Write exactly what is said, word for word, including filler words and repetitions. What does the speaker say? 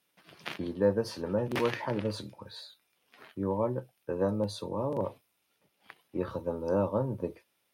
Yella d aselmad i wacḥal d aseggas, yuɣal d amaswaḍ, yexdem daɣen deg